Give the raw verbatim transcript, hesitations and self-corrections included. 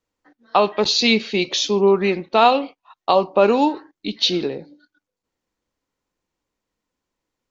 Al Pacífic sud-oriental: el Perú i Xile.